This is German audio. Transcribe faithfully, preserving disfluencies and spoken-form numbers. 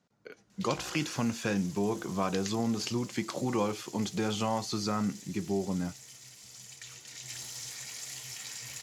Gottfried von Fellenburg war der Sohn des Ludwig Rudolf und der Jeanne Suzanne, geb.